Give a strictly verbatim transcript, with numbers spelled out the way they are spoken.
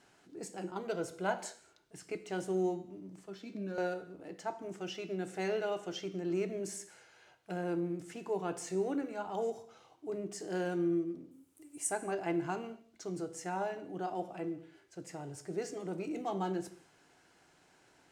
ist ein anderes Blatt. Es gibt ja so verschiedene Etappen, verschiedene Felder, verschiedene Lebensfigurationen ähm, ja auch. Und ähm, ich sage mal, ein Hang zum Sozialen oder auch ein soziales Gewissen oder wie immer man es